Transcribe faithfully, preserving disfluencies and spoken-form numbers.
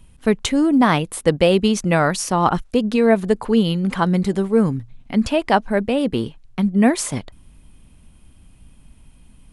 For two nights the baby's nurse saw a figure of the queen come into the room and take up her baby and nurse it.